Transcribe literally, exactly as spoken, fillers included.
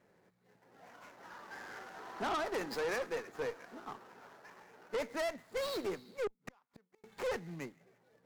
No, it didn't say that, did it? Say that. No. It said feed him. You got to be kidding me.